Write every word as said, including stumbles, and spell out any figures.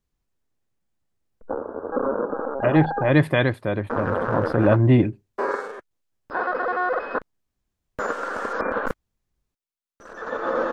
عرفت عرفت عرفت عرفت عرفت خلاص، القنديل.